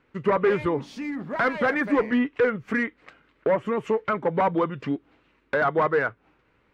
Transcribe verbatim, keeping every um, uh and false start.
tutu abenso empani so bi emfiri osoro so enkobo abo abitu e abo abeya